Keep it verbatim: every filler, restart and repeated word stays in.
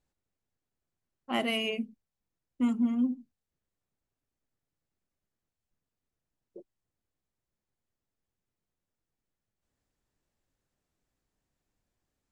अरे। हम्म।